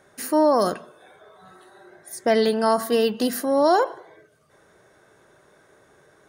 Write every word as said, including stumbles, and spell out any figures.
four. Spelling of eighty-four.